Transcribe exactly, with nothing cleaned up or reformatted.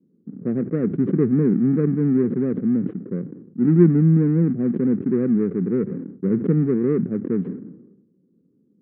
과학과 기술 없는 인간적 요소가 접목시켜 인류 문명의 발전에 필요한 요소들을 열정적으로 발전시킵니다.